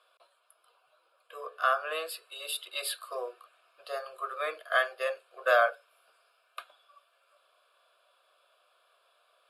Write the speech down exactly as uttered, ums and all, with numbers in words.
To Amelin's east is Cook, then Goodwin and then Woodard.